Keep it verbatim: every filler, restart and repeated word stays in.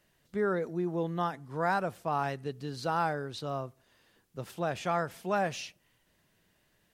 Spirit, we will not gratify the desires of the flesh. Our flesh